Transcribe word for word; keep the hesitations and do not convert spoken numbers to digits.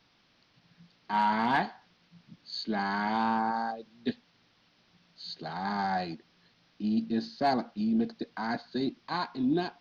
I slide, slide. E is silent. E makes the I say I and not